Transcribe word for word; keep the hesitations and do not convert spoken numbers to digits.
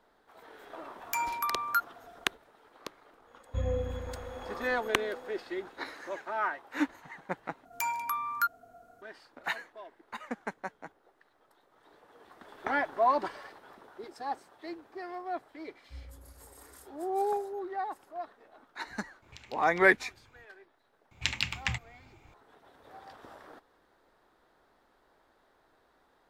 Today I'm going to go fishing for pike. Bob. Right, Bob, it's a stinker of a fish. Ooh, yeah, fuck it. Language.